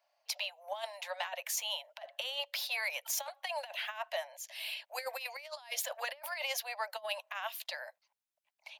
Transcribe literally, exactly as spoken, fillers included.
to be one dramatic scene, but a period, something that happens where we realize that whatever it is we were going after